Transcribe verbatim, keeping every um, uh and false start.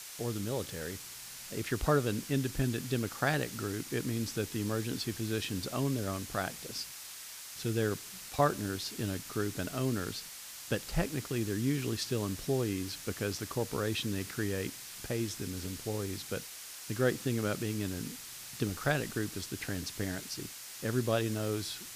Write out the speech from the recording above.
or the military. If you're part of an independent democratic group, it means that the emergency physicians own their own practice. So they're partners in a group and owners, but technically they're usually still employees because the corporation they create pays them as employees. But the great thing about being in a democratic group is the transparency. Everybody knows